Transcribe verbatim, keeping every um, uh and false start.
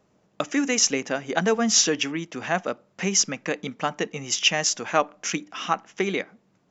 A few days later, he underwent surgery to have a pacemaker implanted in his chest to help treat heart failure.